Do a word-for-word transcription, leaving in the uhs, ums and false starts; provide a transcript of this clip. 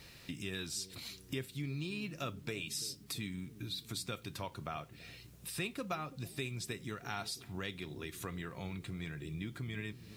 is if you need a base to for stuff to talk about, think about the things that you're asked regularly from your own community, new community